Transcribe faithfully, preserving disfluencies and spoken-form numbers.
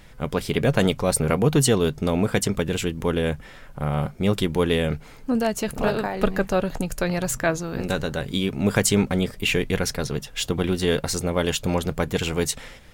плохие ребята, они классную работу делают, но мы хотим поддерживать более а, мелкие, более... Ну да, тех, про, про которых никто не рассказывает. Да-да-да, и мы хотим о них еще и рассказывать, чтобы люди осознавали, что можно поддерживать